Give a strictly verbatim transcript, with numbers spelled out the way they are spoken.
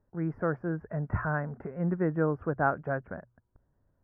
resources, and time to individuals without judgment.